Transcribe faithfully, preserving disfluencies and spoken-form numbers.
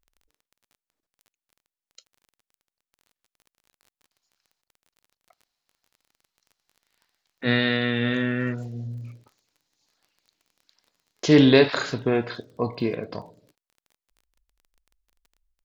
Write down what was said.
Hum, quelle lettre ça peut être? Ok, attends.